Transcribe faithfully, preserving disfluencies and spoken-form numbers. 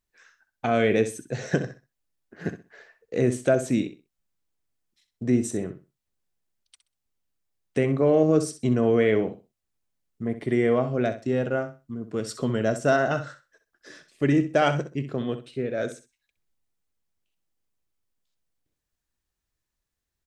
A ver, es, esta sí. Dice, tengo ojos y no veo. Me crié bajo la tierra. Me puedes comer asada, frita y como quieras.